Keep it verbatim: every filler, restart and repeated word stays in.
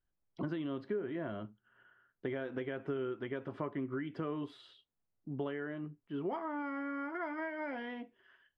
I said, you know, it's good, yeah. They got they got the they got the fucking Gritos blaring, just why?